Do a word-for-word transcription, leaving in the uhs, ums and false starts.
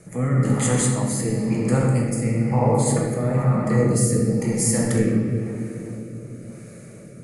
For the Church of Saint Peter and Saint Paul survived until the seventeenth century.